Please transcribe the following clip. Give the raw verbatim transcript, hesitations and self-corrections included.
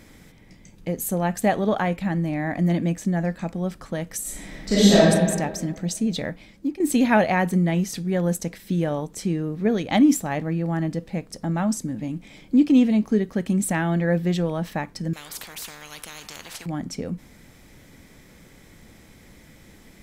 It selects that little icon there, and then it makes another couple of clicks to show some steps in a procedure. You can see how it adds a nice realistic feel to really any slide where you want to depict a mouse moving. And you can even include a clicking sound or a visual effect to the mouse cursor like I did if you want to.